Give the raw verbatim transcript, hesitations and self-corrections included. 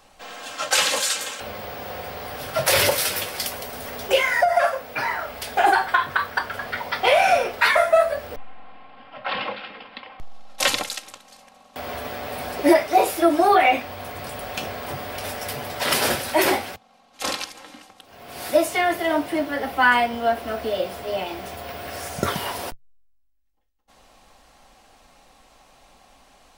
Let's do more. This time we're going to poop at the fire and worth no case. The end.